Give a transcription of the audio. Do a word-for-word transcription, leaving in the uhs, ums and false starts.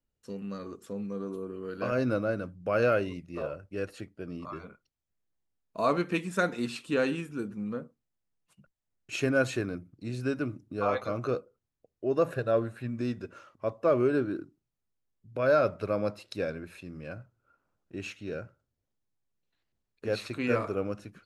Sonlarda, sonlara doğru böyle. Aynen aynen. Bayağı iyiydi Tamam. ya. Gerçekten iyiydi. Aynen. Abi peki sen Eşkıya'yı izledin mi? Şener Şen'in. izledim ya Aynen. kanka. O da fena bir film değildi. Hatta böyle bir bayağı dramatik yani bir film ya. Eşkıya. Gerçekten Eşkıya. dramatik.